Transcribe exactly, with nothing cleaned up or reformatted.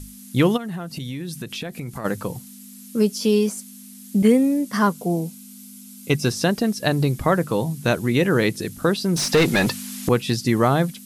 You'll learn how to use the checking particle, which is 는다고. It's a sentence-ending particle that reiterates a person's statement which is derived